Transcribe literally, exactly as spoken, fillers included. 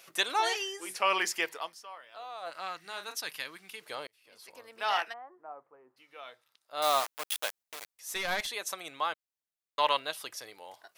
Didn't I? Please. We totally skipped it. I'm sorry. Oh, uh, uh, no, that's okay. We can keep going if you guys Is it want. Gonna be no, Batman? No, please. You go. Uh, what should I... See, I actually had something in mind. Not on Netflix anymore.